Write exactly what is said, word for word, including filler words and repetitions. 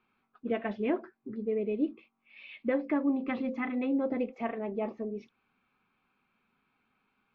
Irakasleok, bide bererik, dauzkagun ikasle txarrenei notarik txarrenak jartzen dizkiegu.